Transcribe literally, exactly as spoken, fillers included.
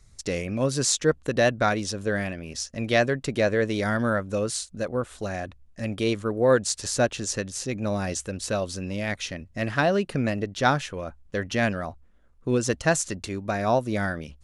day Moses stripped the dead bodies of their enemies, and gathered together the armor of those that were fled, and gave rewards to such as had signalized themselves in the action, and highly commended Joshua, their general, who was attested to by all the army.